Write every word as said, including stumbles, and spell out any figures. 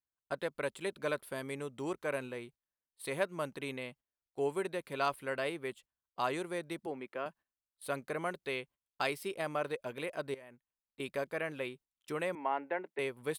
ਅਤੇ ਪ੍ਰਚਲਿਤ ਗ਼ਲਤਫ਼ਹਿਮੀ ਨੂੰ ਦੂਰ ਕਰਨ ਲਈ ਸਿਹਤ ਮੰਤਰੀ ਨੇ ਕੋਵਿਡ ਦੇ ਖ਼ਿਲਾਫ਼ ਲੜਾਈ ਵਿੱਚ ਆਯੁਰਵੇਦ ਦੀ ਭੂਮਿਕਾ, ਸੰਕ੍ਰਮਣ ਤੇ ਆਈਸੀਐੱਮਆਰ ਦੇ ਅਗਲੇ ਅਧਿਐਨ, ਟੀਕਾਕਰਨ ਲਈ ਚੁਣੇ ਮਾਨਦੰਡ ਤੇ ਵਿਸਤ